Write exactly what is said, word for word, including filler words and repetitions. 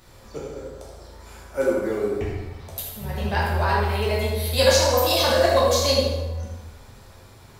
حلو الجو ده. وبعدين بقى في الوقعه المنيله دي يا باشا، هو في ايه حضرتك ما بوشتني؟